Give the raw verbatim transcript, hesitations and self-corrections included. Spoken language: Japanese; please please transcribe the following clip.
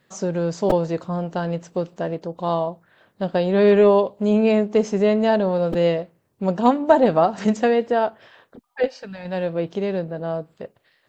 する掃除簡単に作ったりとか、なんかいろいろ人間って自然にあるもので、まあ、頑張れば、めちゃめちゃプロフェッショナルになれば生きれるんだなって